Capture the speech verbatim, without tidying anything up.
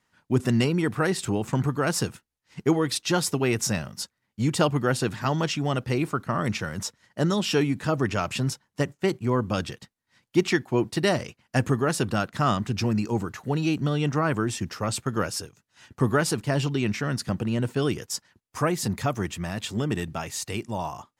with the Name Your Price tool from Progressive. It works just the way it sounds. You tell Progressive how much you want to pay for car insurance, and they'll show you coverage options that fit your budget. Get your quote today at Progressive dot com to join the over twenty-eight million drivers who trust Progressive. Progressive Casualty Insurance Company and Affiliates. Price and coverage match limited by state law.